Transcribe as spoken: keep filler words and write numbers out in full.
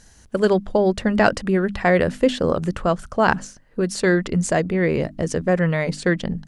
The little Pole turned out to be a retired official of the twelfth class who had served in Siberia as a veterinary surgeon.